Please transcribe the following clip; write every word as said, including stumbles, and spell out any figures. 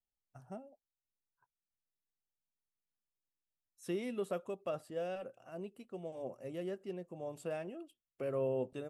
Ajá. Sí, lo saco a pasear. Aniki, como ella ya tiene como once años, pero tiene